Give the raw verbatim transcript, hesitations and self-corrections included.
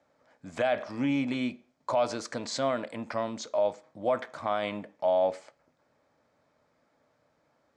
that really causes concern in terms of what kind of